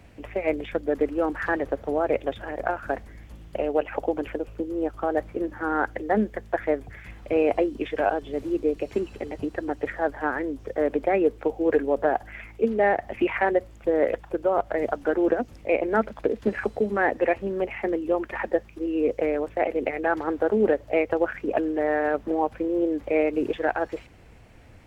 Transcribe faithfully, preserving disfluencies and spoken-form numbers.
بالفعل شدد اليوم حالة الطوارئ لشهر آخر، والحكومة الفلسطينية قالت إنها لن تتخذ أي إجراءات جديدة كتلك التي تم اتخاذها عند بداية ظهور الوباء إلا في حالة اقتضاء الضرورة. الناطق باسم الحكومة إبراهيم ملحم اليوم تحدث لوسائل الإعلام عن ضرورة توخي المواطنين لإجراءات